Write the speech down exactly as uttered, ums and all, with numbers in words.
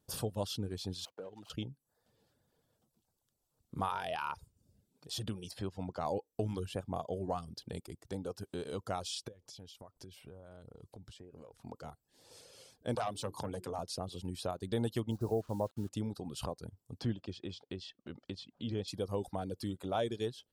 volwassener is in zijn spel misschien. Maar ja, ze doen niet veel voor elkaar onder, zeg maar, allround, denk ik. Ik denk dat uh, elkaars sterktes en zwaktes uh, compenseren wel voor elkaar. En daarom zou ik gewoon lekker laten staan zoals het nu staat. Ik denk dat je ook niet de rol van Mats in het team moet onderschatten. Natuurlijk is, is, is, is iedereen die dat Hoogma een natuurlijke leider is.